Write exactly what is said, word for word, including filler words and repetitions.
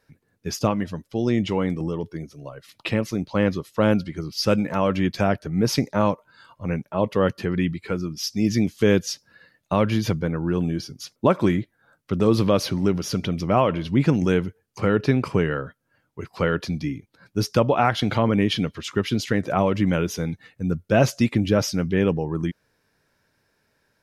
They stopped me from fully enjoying the little things in life, canceling plans with friends because of sudden allergy attack to missing out on an outdoor activity because of the sneezing fits. Allergies have been a real nuisance. Luckily, for those of us who live with symptoms of allergies, we can live Claritin Clear with Claritin D. This double action combination of prescription strength allergy medicine and the best decongestant available relieves